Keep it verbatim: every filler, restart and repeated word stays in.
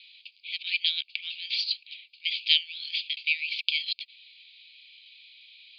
Have I not promised Miss Dunross that Mary's gift